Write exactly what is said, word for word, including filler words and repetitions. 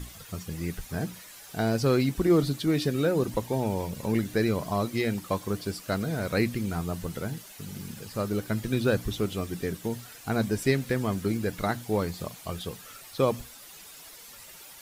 நான் செஞ்சுக்கிட்டு இருந்தேன். ஸோ இப்படி ஒரு சுச்சுவேஷனில் ஒரு பக்கம் உங்களுக்கு தெரியும் ஆகி அண்ட் காக்ரோச்சஸ்க்கான ரைட்டிங் நான் தான் பண்ணுறேன். ஸோ அதில் கண்டினியூஸாக எபிசோட்ஸ் வந்துகிட்டே இருக்கும். And at the same time I'm doing the track voice also. So